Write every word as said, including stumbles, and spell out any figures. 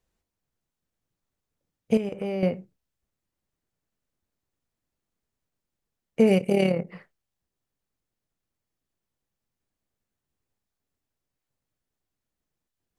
ええ、ええ、ええ、